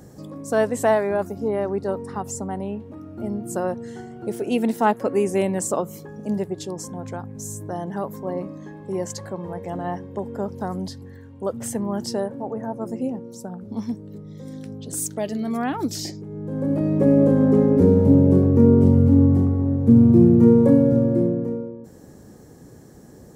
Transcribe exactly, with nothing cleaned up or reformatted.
So this area over here, we don't have so many in, so if, even if I put these in as sort of individual snowdrops, then hopefully the years to come they're gonna bulk up and look similar to what we have over here. So just spreading them around.